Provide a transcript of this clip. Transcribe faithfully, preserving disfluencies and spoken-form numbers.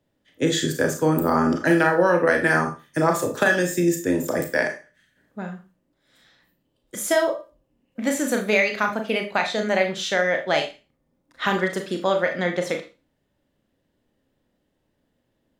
issues that's going on in our world right now, and also clemencies, things like that. Wow. So this is a very complicated question that I'm sure like hundreds of people have written their dissertation